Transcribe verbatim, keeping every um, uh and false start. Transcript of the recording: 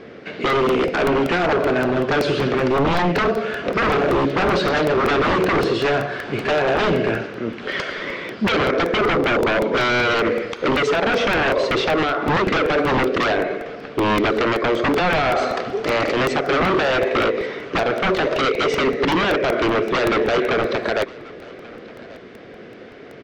eh, habilitado para montar sus emprendimientos. Bueno, ¿y cuándo se va a inaugurar esto o si ya está a la venta? Bueno, te explico un poco. Eh, el desarrollo se llama microparque industrial. Y lo que me consultabas eh, en esa pregunta es que la respuesta es que es el primer parque industrial del país con estas características.